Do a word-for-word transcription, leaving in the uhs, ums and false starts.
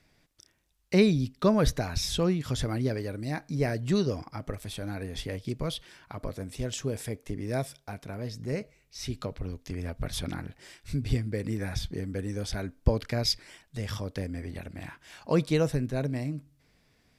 Hey, ¿cómo estás? Soy José María Bellarmea y ayudo a profesionales y a equipos a potenciar su efectividad a través de psicoproductividad personal. Bienvenidas, bienvenidos al podcast de J M Bellarmea. Hoy quiero centrarme en